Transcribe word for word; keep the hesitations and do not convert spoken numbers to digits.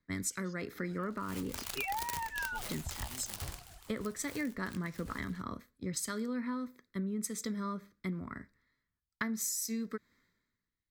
are right for your body steps. It looks at your gut microbiome health, your cellular health, immune system health, and more. I'm super